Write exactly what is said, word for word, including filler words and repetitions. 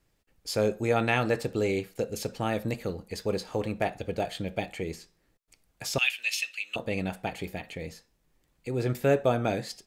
So we are now led to believe that the supply of nickel is what is holding back the production of batteries, aside from there simply not being enough battery factories. It was inferred by most